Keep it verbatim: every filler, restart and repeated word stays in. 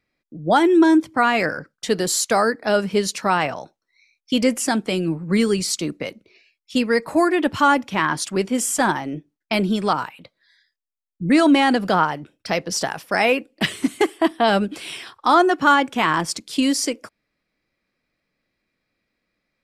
One month prior to the start of his trial, he did something really stupid. He recorded a podcast with his son and he lied. Real man of God type of stuff, right? um, on the podcast, Cusick